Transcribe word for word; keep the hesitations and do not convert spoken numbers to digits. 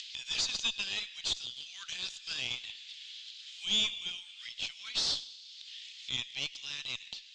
And this is the day which the Lord hath made. We will rejoice and be glad in it.